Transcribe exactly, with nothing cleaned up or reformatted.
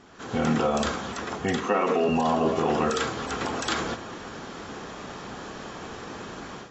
and uh, incredible model builder.